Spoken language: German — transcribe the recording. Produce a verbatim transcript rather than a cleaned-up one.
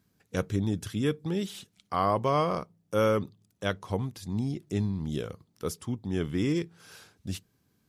Er penetriert mich, aber äh, er kommt nie in mir. Das tut mir weh. Ich